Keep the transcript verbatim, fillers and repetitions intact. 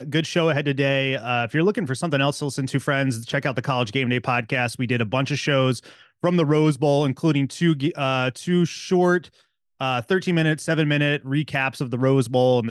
Good show ahead today. Uh, if you're looking for something else to listen to, friends, check out the College Game Day podcast. We did a bunch of shows from the Rose Bowl, including two uh, two short uh, thirteen minute, seven minute recaps of the Rose Bowl and